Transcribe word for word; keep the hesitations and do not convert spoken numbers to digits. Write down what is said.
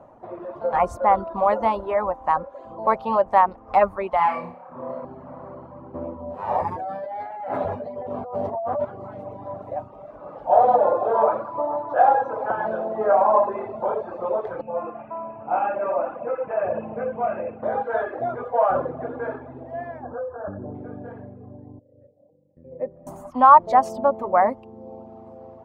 I spent more than a year with them, working with them every day. Oh boy, that's the time to see all these bushes are looking for. I know it. two ten, two twenty, two thirty, two forty, two fifty. It's not just about the work.